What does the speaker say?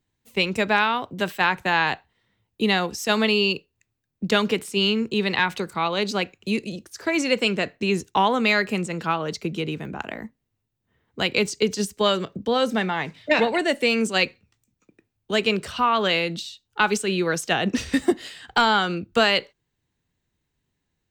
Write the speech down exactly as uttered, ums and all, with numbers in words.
think about the fact that, you know, so many don't get seen even after college. Like, you, it's crazy to think that these all-Americans in college could get even better. Like, it's it just blows blows my mind. Yeah. What were the things like, like in college? Obviously, you were a stud, um, but